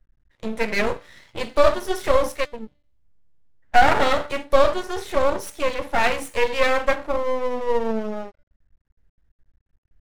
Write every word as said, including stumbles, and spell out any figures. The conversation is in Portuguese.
Entendeu? E todos os shows que ele... Aham, e todos os shows que ele faz, ele anda com...